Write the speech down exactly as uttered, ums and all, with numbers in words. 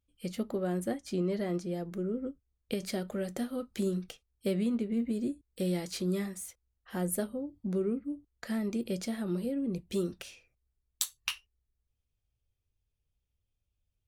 eky'okubanza kiine erangi ya bururu, ekyakurataho pinki, ebindi bibiri eya kinyaansi, haazaho bururu kandi eky'aha muheru ni pinki.